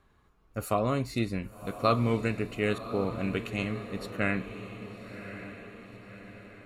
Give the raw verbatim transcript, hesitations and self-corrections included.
The following season, the club moved into Tiraspol and became its current.